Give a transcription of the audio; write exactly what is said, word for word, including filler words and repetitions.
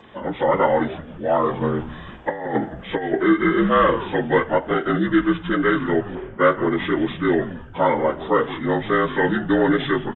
I'm sorry, I got all these wires, man. Um, so it, it, it has. So, but I think, and he did this ten days ago, back when the shit was still kind of like fresh. You know what I'm saying? So he's doing this shit for